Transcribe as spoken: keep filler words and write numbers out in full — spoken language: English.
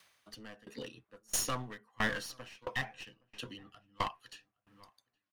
automatically, but some require a special action to be unlocked.